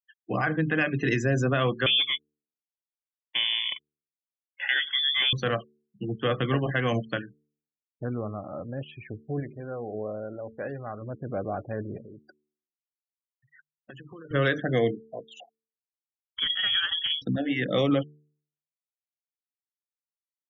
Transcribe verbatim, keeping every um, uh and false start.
وعارف انت لعبة الازازة بقى والجو بصراحة، وبتبقى تجربة حلوة ومختلفة. حلو، انا ماشي شوفولي كده، ولو في اي معلومات يبقى ابعتها لي يعني. هشوفه لك لو لقيت حاجة اقول لك. حاضر. النبي اقول لك